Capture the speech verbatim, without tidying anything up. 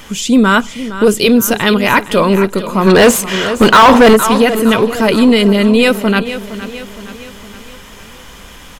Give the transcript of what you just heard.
Fukushima, wo es eben zu einem Reaktorunglück gekommen ist. Und auch wenn es wie jetzt in der Ukraine in der Nähe von